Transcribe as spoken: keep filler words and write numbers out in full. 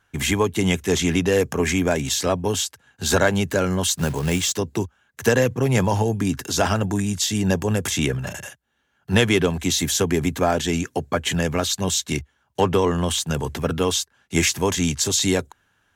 V životě někteří lidé prožívají slabost, zranitelnost nebo nejistotu, které pro ně mohou být zahanbující nebo nepříjemné. Nevědomky si v sobě vytvářejí opačné vlastnosti, odolnost nebo tvrdost, jež tvoří cosi jak